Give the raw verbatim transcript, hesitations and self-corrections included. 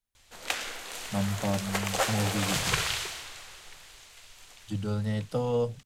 nonton movie gitu. Judulnya itu